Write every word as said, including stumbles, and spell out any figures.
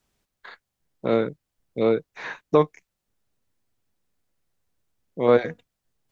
Ouais, ouais. Donc, ouais.